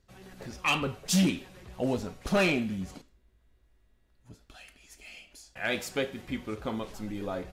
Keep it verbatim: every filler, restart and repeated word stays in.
Cause I'm a G. I wasn't playing these. I wasn't playing these games. I expected people to come up to me like,